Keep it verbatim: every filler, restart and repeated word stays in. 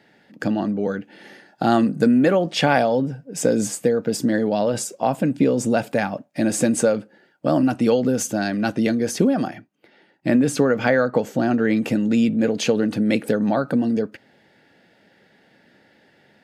come on board. Um, the middle child, says therapist Mary Wallace, often feels left out in a sense of, well, I'm not the oldest, I'm not the youngest, who am I? And this sort of hierarchical floundering can lead middle children to make their mark among their